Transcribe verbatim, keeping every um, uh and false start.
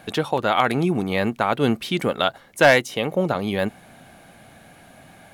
之后的二零一五年，达顿批准了在前工党议员